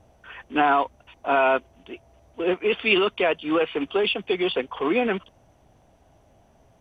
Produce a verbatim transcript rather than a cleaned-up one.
Now, uh, if we look at U S inflation figures and Korean inflation,